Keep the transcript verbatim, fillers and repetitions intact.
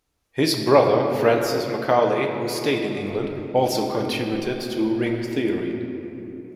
His brother, Francis Macaulay, who stayed in England, also contributed to ring theory.